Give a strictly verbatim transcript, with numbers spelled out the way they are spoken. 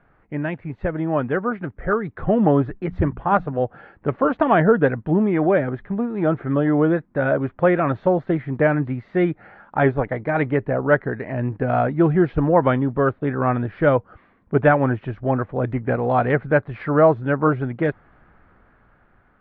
in nineteen seventy-one. Their version of Perry Como's It's Impossible. The first time I heard that, it blew me away. I was completely unfamiliar with it. Uh, it was played on a soul station down in D C I was like, I got to get that record. And uh, you'll hear some more by New Birth later on in the show. But that one is just wonderful. I dig that a lot. After that, the Shirelles and their version of the Get